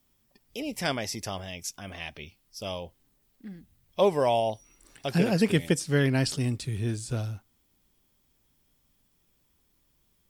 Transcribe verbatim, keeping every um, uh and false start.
anytime I see Tom Hanks, I'm happy. So mm. overall, a good I, I think it fits very nicely into his uh,